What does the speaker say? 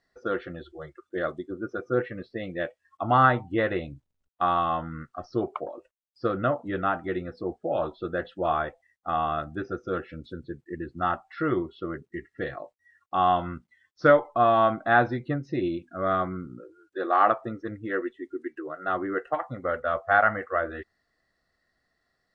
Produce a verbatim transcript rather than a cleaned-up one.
assertion is going to fail, because this assertion is saying that, am I getting um, a SOAP fault? So no, you're not getting a SOAP fault. So that's why uh, this assertion, since it, it is not true, so it, it failed. Um, so um, as you can see, um, there are a lot of things in here which we could be doing. Now we were talking about uh, parameterization.